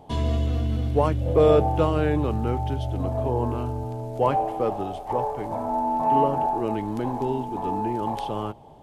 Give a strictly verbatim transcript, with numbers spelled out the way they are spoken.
White bird dying unnoticed in a corner, white feathers dropping, blood running mingled with a neon sign.